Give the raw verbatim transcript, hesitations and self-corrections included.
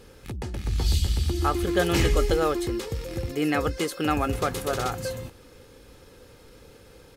Africa నుండి కొత్తగా వచ్చింది, దీన్ని ఎవరు తీసుకున్నా వన్ ఫార్టీ ఫోర్ అవర్స్.